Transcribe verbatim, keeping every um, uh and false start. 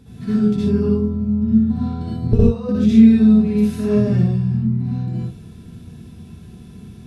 Could you, would you be fair?